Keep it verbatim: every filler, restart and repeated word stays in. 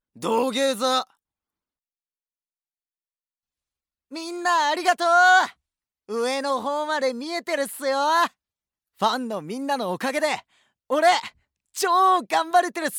土下座。みんなありがとう。上の方まで見えてるっすよ。ファンのみんなのおかげで俺超頑張れてるっす。